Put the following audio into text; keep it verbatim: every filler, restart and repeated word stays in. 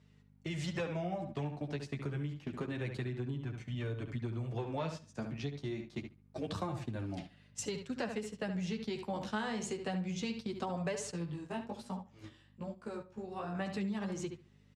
Évidemment, dans le contexte économique que connaît la Calédonie depuis, euh, depuis de nombreux mois, c'est un budget qui est, qui est contraint finalement. C'est tout à fait, c'est un budget qui est contraint et c'est un budget qui est en baisse de vingt pour cent. Donc pour maintenir les,